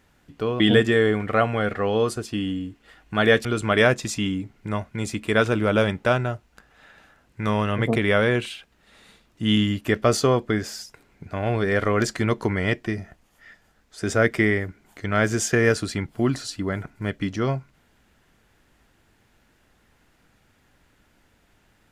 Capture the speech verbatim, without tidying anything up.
y todo. Y le llevé un ramo de rosas y mariachi los mariachis y no, ni siquiera salió a la ventana. No, no me quería ver. ¿Y qué pasó? Pues, no, errores que uno comete. Usted sabe que, que uno a veces cede a sus impulsos y bueno, me pilló.